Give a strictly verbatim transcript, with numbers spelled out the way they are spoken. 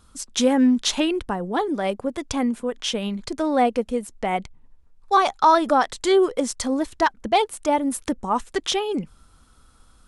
Jim chained by one leg with a ten-foot chain to the leg of his bed. Why, all you got to do is to lift up the bedstead and slip off the chain.